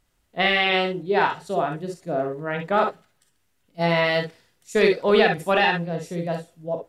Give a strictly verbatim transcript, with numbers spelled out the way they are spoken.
And yeah, so I'm just gonna rank up and show you. Oh yeah, before that, I'm gonna show you guys what